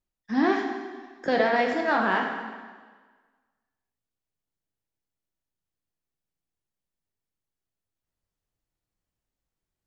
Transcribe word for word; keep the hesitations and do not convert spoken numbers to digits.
ฮะเกิดอะไรขึ้นเหรอคะ